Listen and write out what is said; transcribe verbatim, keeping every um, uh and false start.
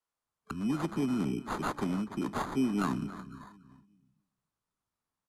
The musical note sustained its full length.